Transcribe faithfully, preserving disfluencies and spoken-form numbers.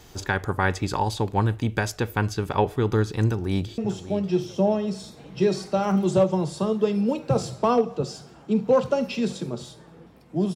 this guy provides. He's also one of the best defensive outfielders in the league. Temos condições de estarmos avançando em muitas pautas importantíssimas.